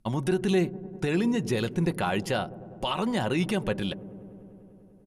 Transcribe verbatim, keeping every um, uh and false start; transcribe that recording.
സമുദ്രത്തിലെ തെളിഞ്ഞ ജലത്തിന്റെ കാഴ്ച പറഞ്ഞറിയിക്കാൻ പറ്റില്ല.